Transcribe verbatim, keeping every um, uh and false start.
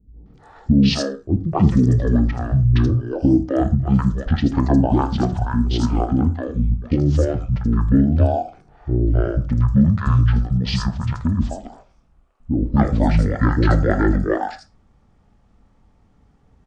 So I think we're going to do more, but I think we'll just pick up the hands and see how we go. We'll find people that, uh, the people engage, and then we'll see if we can go further. No, first of all, yeah, jump on in the water.